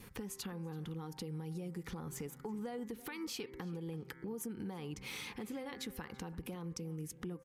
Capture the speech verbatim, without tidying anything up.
first time round while I was doing my yoga classes, although the friendship and the link wasn't made until in actual fact I began doing these blog